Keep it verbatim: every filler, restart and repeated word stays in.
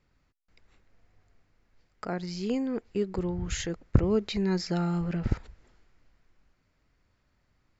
корзину игрушек про динозавров